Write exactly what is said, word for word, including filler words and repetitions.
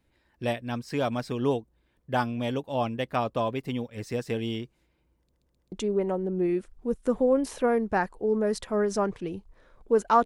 และนําเชื้อมาสู่ลูกดังแม่ลูกอ่อนได้กล่าวต่อวิทยุเอเชียเสรี When on the move with the horns thrown back almost horizontally was